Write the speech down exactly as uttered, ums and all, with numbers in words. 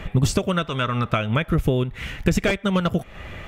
Gusto ko na to, meron na tayong microphone. Kasi kahit naman ako